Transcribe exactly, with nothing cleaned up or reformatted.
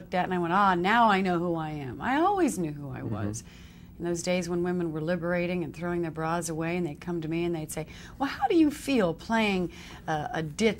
looked at and I went, ah, now I know who I am. I always knew who I was. Mm-hmm. In those days when women were liberating and throwing their bras away, and they'd come to me and they'd say, well, how do you feel playing uh, a ditz